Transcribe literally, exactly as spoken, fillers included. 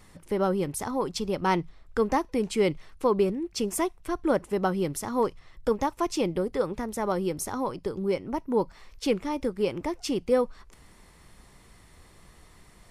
về bảo hiểm xã hội trên địa bàn, công tác tuyên truyền, phổ biến chính sách, pháp luật về bảo hiểm xã hội, công tác phát triển đối tượng tham gia bảo hiểm xã hội tự nguyện bắt buộc, triển khai thực hiện các chỉ tiêu